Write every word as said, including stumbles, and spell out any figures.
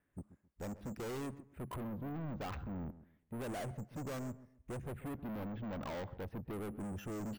Dann zu Geld für Konsumsachen. Dieser leichte Zugang, der verführt die Menschen dann auch, dass sie direkt in die Schulden